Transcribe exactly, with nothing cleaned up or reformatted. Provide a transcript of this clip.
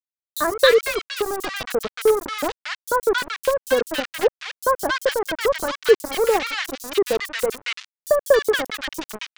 అందరికీ ఇష్టమైన ఒక వస్తువుగా నాకు ఎంతో దొరకడంతో మా కష్టపడకు మంచి ధరలు అందించడానికి జరిగిందని సంతోషపడుతున్నాను.